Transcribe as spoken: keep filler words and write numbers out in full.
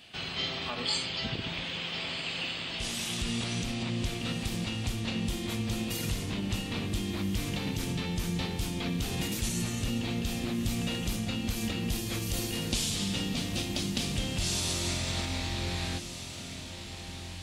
harus